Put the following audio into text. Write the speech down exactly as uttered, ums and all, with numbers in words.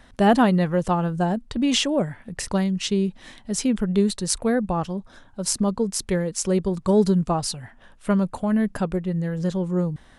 "That I never thought of that, to be sure," exclaimed she, as he produced a square bottle of smuggled spirits labelled Goldenwasser from a corner cupboard in their little room.